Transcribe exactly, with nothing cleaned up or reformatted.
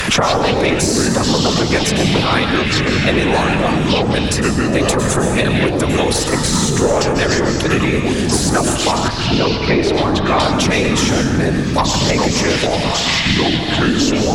Charlie Bates stumbled up against him behind him, and in one moment, they took from him with the most extraordinary rapidity, snuff box, no case watch, card, chain, shirt, and box handkerchief.